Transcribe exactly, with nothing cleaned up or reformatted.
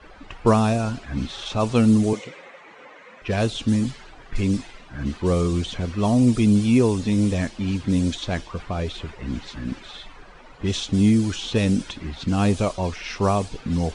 briar and southernwood, jasmine, pink, and rose have long been yielding their evening sacrifice of incense. This new scent is neither of shrub nor